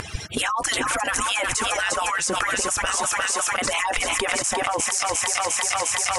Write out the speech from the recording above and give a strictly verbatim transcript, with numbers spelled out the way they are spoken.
He halted in front of the inn to allow the horse to bring his muscles and to have him give his